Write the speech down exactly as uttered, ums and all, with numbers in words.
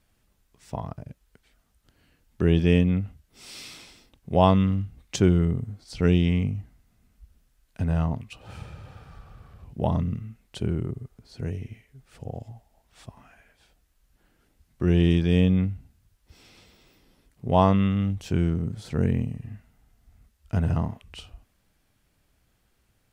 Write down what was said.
five. Breathe in, one, two, three, and out, one, two, three, four, five. Breathe in, one, two, three, and out,